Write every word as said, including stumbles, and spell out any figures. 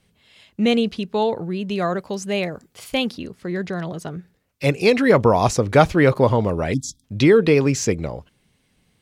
Many people read the articles there. Thank you for your journalism. And Andrea Bross of Guthrie, Oklahoma writes, Dear Daily Signal,